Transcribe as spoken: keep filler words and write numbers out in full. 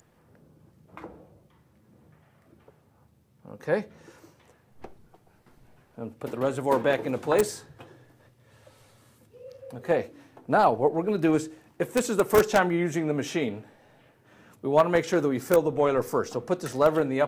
Okay. And put the reservoir back into place. Okay. Now, what we're going to do is, if this is the first time you're using the machine, we want to make sure that we fill the boiler first. So put this lever in the